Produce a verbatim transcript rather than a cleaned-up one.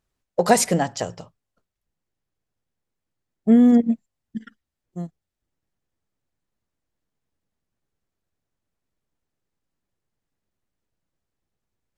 おかしくなっちゃうと。うん。うん。